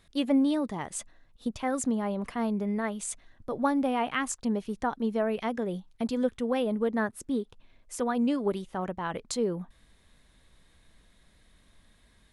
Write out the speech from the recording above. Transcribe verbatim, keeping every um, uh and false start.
Even Neil does. He tells me I am kind and nice, but one day I asked him if he thought me very ugly, and he looked away and would not speak, so I knew what he thought about it too.